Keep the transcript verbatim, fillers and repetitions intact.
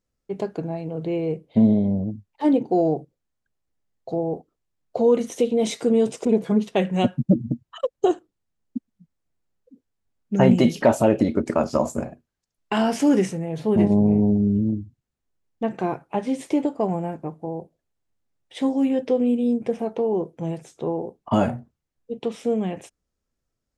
出たくないので、うん。単にこう、こう、効率的な仕組みを作るかみたいなの最適に、化されていくって感じなんですね。ああ、そうですね、そううですね。ーん。なんか、味付けとかもなんかこう、醤油とみりんと砂糖のやつと、はい。醤油と酢のやつ